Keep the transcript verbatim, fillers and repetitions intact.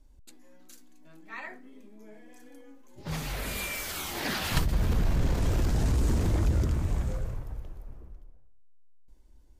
Got her?